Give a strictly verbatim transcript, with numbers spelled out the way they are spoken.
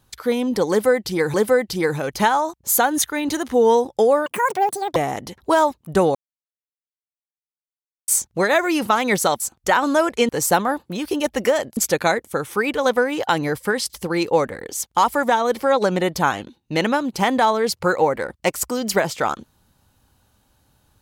Cream delivered to your delivered to your hotel, sunscreen to the pool, or cold brew to your bed. Well, door. Wherever you find yourselves, download in the summer, you can get the goods. Instacart for free delivery on your first three orders. Offer valid for a limited time. Minimum ten dollars per order. Excludes restaurant.